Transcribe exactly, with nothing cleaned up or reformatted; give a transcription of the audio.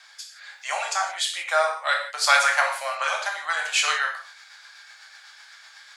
The only time you speak up, right, besides like having fun, but the only time you really have to show your